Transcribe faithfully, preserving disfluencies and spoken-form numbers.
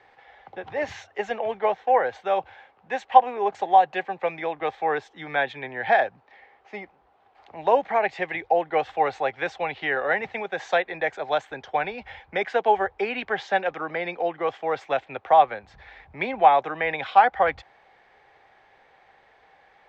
that this is an old-growth forest, though this probably looks a lot different from the old-growth forest you imagine in your head. See, low productivity old-growth forests like this one here, or anything with a site index of less than twenty, makes up over eighty percent of the remaining old-growth forest left in the province. Meanwhile, the remaining high product